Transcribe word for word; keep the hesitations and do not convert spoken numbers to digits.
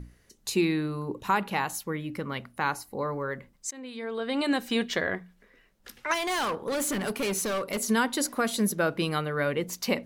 to podcasts where you can like fast forward. Cindy, you're living in the future. I know. Listen, okay, so it's not just questions about being on the road, it's tips.